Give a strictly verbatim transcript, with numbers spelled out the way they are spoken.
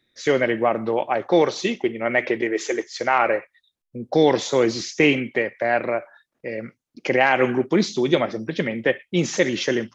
riguardo ai corsi, quindi non è che deve selezionare un corso esistente per eh, creare un gruppo di studio, ma semplicemente inserisce le,